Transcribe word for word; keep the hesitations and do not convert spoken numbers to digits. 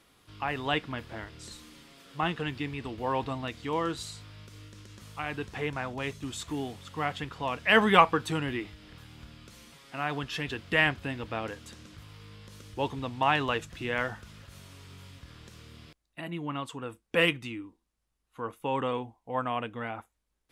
I like my parents. Mine couldn't give me the world unlike yours. I had to pay my way through school, scratch and claw at every opportunity. And I wouldn't change a damn thing about it. Welcome to my life, Pierre. Anyone else would have begged you for a photo or an autograph.